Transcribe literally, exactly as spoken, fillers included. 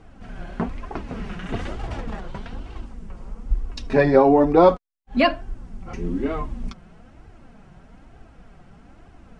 Okay, y'all warmed up? Yep. Here we go.